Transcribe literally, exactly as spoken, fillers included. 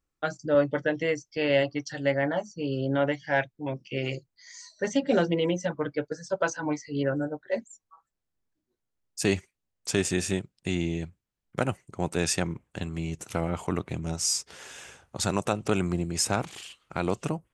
Más lo importante es que hay que echarle ganas y no dejar como que, pues sí, que nos minimicen, porque pues eso pasa muy seguido, ¿no lo crees? Sí, sí, sí, sí. Y bueno, como te decía, en mi trabajo lo que más, o sea, no tanto el minimizar al otro,